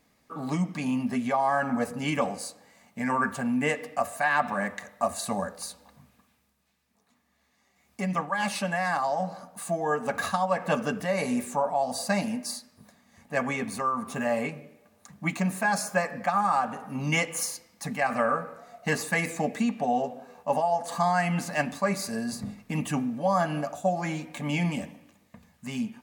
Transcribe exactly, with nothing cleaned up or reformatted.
looping the yarn with needles in order to knit a fabric of sorts. In the rationale for the collect of the day for All Saints that we observe today, we confess that God knits together his faithful people of all times and places into one holy communion, the